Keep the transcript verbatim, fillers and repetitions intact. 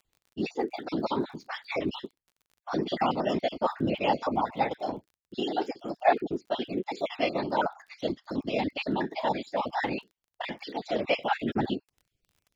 ఈ సందర్భంగా చైర్మన్ మంత్రి రామచంద్రయ్య మీడియాతో మాట్లాడుతూ ఈ రోజు మున్సిపల్ ఇంత శరవేగంగా చెందుతుంది అంటే మంత్రి హరీష్ రావు గారి ప్రత్యేక చొరవే కారణమని